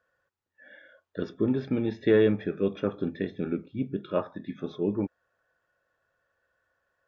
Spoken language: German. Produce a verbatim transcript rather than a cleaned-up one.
Das Bundesministerium für Wirtschaft und Technologie betrachtet die Versorgung